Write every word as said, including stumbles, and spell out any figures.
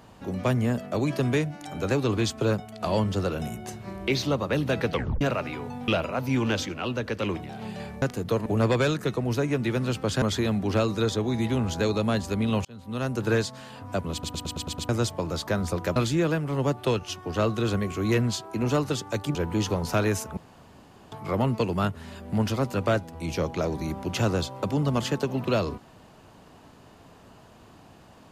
Acompanya avui també de deu del vespre a onze de la nit. És la Babel de Catalunya Ràdio, la Ràdio Nacional de Catalunya. Una Babel que, com us dèiem, divendres passat va ser amb vosaltres avui dilluns deu de maig de mil nou-cents noranta-tres amb les passades pel descans del cap. L'energia l'hem renovat tots, vosaltres, amics oients, i nosaltres, equips amb Lluís González, Ramon Palomar, Montserrat Trepat i jo, Claudi Puigades, a punt de marxeta cultural.